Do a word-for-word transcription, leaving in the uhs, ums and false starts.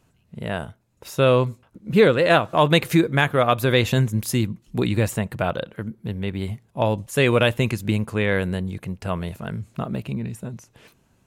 Yeah. So here, yeah, I'll make a few macro observations and see what you guys think about it. Or maybe I'll say what I think is being clear, and then you can tell me if I'm not making any sense.